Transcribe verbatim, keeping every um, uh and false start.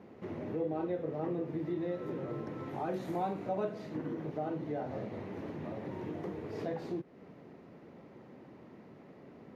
जो माननीय प्रधानमंत्री जी ने आयुष्मान कवच प्रदान किया है, सेक्स